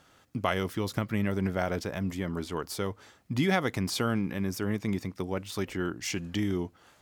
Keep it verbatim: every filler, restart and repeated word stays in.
biofuels company in Northern Nevada to M G M Resorts. So do you have a concern, and is there anything you think the legislature should do